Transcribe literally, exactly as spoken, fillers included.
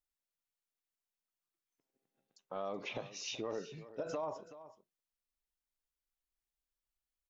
Okay, sure. That's awesome.